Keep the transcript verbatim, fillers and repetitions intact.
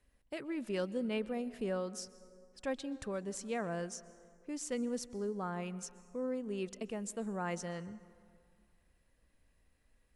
It revealed the neighboring fields, stretching toward the Sierras, whose sinuous blue lines were relieved against the horizon.